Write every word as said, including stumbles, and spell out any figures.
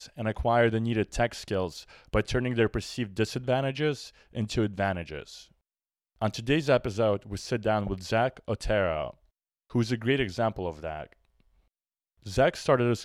and acquire the needed tech skills by turning their perceived disadvantages into advantages. On today's episode, we sit down with Zach Otero, who's a great example of that. Zach started his